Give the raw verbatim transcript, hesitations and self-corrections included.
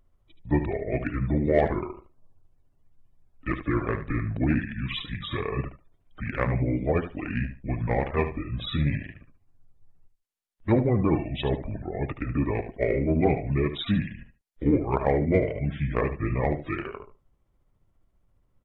The dog in the water. If there had been waves, he said, the animal likely would not have been seen. No one knows how Coonrod ended up all alone at sea, or how long he had been out there.